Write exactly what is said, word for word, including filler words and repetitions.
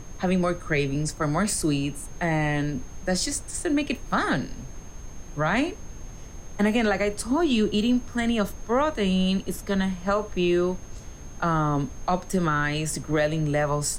having more cravings for more sweets, and that just doesn't make it fun, right? And again, like I told you, eating plenty of protein is gonna help you um, optimize ghrelin levels